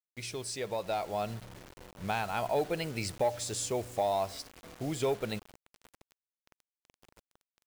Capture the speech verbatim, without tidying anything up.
We shall see about that one. Man, I'm opening these boxes so fast. Who's opening?